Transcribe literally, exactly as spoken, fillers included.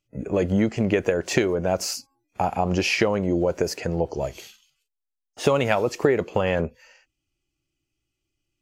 like you can get there too. And that's, I'm just showing you what this can look like. So anyhow, let's create a plan.